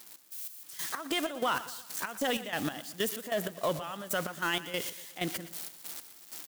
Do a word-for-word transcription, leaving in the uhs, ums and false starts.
I'll give it a watch. I'll tell you that much. Just because the Obamas are behind it and con-